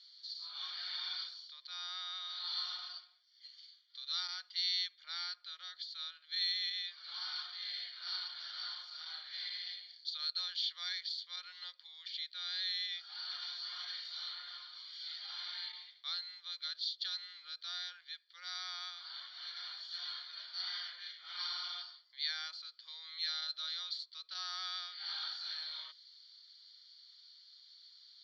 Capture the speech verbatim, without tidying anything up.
तथा तदाते भ्रातरः सर्वे सदश्वैः स्वर्णभूषितैः अन्वगच्छन्नृतैर्विप्राः व्यासधूम्यादयस्तथा